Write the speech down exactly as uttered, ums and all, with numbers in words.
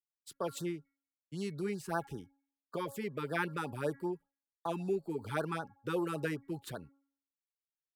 त्यसपछि यी दुई साथी कफी बगानमा भएको अम्मुको घरमा दौडँदै पुग्छन्।